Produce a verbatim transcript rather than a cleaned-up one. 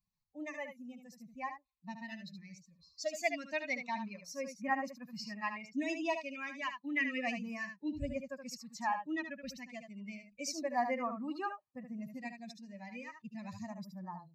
Un agradecimiento especial va para los maestros. Sois el motor del cambio, sois grandes profesionales. No hay día que no haya una nueva idea, un proyecto que escuchar, una propuesta que atender. Es un verdadero orgullo pertenecer al claustro de Barea y trabajar a vuestro lado.